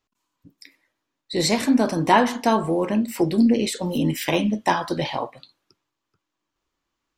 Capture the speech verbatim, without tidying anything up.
Ze zeggen dat een duizendtal woorden voldoende is om je in een vreemde taal te behelpen.